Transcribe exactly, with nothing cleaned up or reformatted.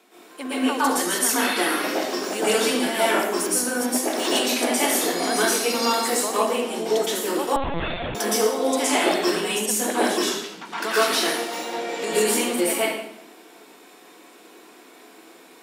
In the ultimate smackdown, wielding a pair of wooden spoons, each contestant must leave markers bobbing in water-filled bottles until all ten remain submerged. Gotcha. Losing this head.